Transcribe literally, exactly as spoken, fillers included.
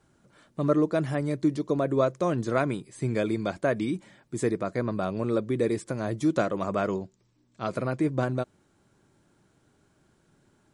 memerlukan hanya tujuh koma dua ton jerami, sehingga limbah tadi bisa dipakai membangun lebih dari setengah juta rumah baru. Alternatif bahan bakar